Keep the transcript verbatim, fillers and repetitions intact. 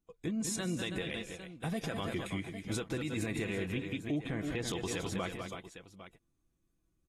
Une scène d'intérêt. Avec la Banque Q, vous obtenez des intérêts élevés et aucun frais sur vos services bancaires.